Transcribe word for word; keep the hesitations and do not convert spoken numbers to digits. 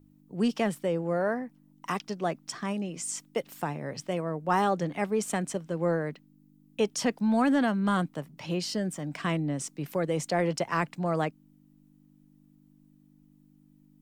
Weak as they were, acted like tiny spitfires. They were wild in every sense of the word. It took more than a month of patience and kindness before they started to act more like